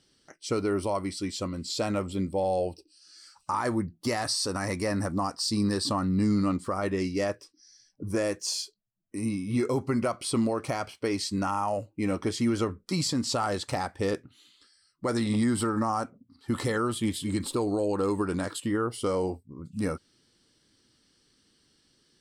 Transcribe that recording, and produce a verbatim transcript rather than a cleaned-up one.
So there's obviously some incentives involved. I would guess, and I again have not seen this on noon on Friday yet, that you opened up some more cap space now, you know, because he was a decent sized cap hit. Whether you use it or not, who cares? You, you can still roll it over to next year. So, you know,